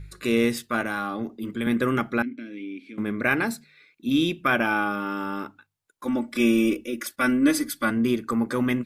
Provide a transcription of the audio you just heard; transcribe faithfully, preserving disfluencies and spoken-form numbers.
que es para u- implementar una planta de geomembranas y para como que expandir, no es expandir, como que aumentar